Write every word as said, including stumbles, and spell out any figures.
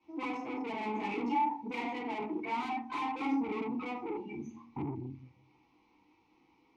Las esperanzas ya se practicaban antes políticos de defensa.